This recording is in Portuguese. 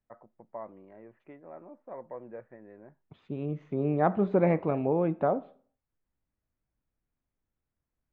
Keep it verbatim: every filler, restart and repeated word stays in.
a culpa pra mim. Aí eu fiquei lá na sala pra me defender, né? Sim, sim. A professora reclamou e tal.